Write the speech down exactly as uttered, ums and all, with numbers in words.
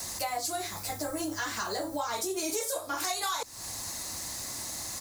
แกช่วยหาแคทเทอริงอาหารและไวน์ที่ดีที่สุดมาให้หน่อย